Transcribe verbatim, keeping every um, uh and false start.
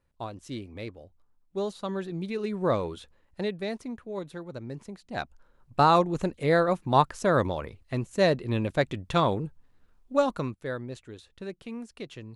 On seeing Mabel, Will Sommers immediately rose, and advancing towards her with a mincing step, bowed with an air of mock ceremony, and said in an affected tone, "Welcome, fair mistress, to the king's kitchen,